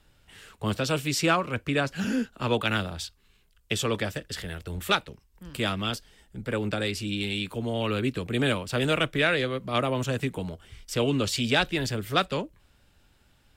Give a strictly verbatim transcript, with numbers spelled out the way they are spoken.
Cuando estás asfixiado, respiras a bocanadas. Eso lo que hace es generarte un flato, mm. que además preguntaréis, ¿y, ¿y cómo lo evito? Primero, sabiendo respirar, y ahora vamos a decir cómo. Segundo, si ya tienes el flato,